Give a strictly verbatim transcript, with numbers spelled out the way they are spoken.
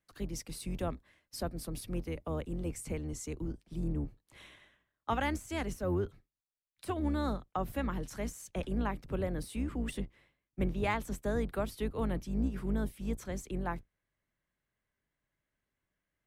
kritiske sygdom, sådan som smitte- og indlægstallene ser ud lige nu. Og hvordan ser det så ud? to hundrede og femoghalvtreds er indlagt på landets sygehuse, men vi er altså stadig et godt stykke under de ni hundrede og fireogtres indlagt